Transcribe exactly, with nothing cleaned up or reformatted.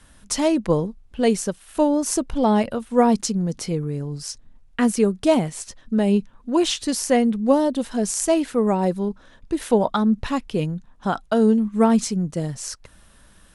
Table, place a full supply of writing materials, as your guest may wish to send word of her safe arrival before unpacking her own writing desk.